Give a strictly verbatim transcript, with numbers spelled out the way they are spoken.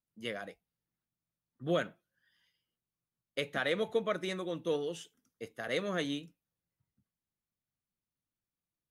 llegaré. Bueno, estaremos compartiendo con todos, estaremos allí.